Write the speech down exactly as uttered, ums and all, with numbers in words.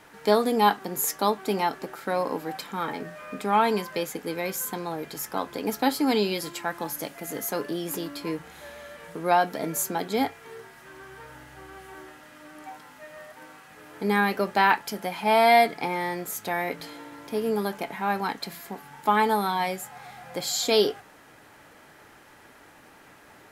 building up and sculpting out the crow over time. Drawing is basically very similar to sculpting, especially when you use a charcoal stick because it's so easy to rub and smudge it. And now I go back to the head and start taking a look at how I want to finalize the shape.